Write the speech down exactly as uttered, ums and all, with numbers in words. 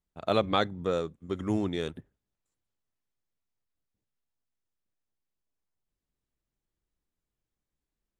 قلب معاك ب- بجنون يعني.